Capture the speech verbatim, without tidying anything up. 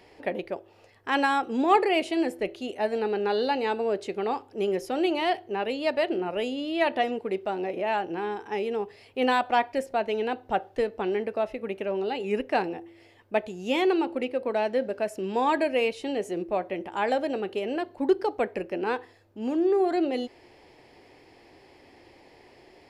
கிடைக்கும். ஆனால் moderation is the key. அது நம்ம நல்லா ஞாபகம் வச்சுக்கணும். நீங்கள் சொன்னீங்க நிறைய பேர் நிறைய டைம் குடிப்பாங்க. ஏ நான் யூனோ நான் ப்ராக்டிஸ் பார்த்தீங்கன்னா பத்து பன்னெண்டு காஃபி குடிக்கிறவங்கலாம் இருக்காங்க. பட் ஏன் நம்ம குடிக்கக்கூடாது? Because moderation is important. அளவு நமக்கு என்ன கொடுக்கப்பட்டிருக்குன்னா முந்நூறு மில்லி